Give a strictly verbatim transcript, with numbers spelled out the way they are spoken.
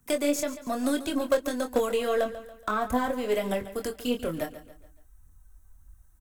ഏകദേശം മുന്നൂറ്റി മുപ്പത്തൊന്ന് കോടിയോളം ആധാർ വിവരങ്ങൾ പുതുക്കിയിട്ടുണ്ട്.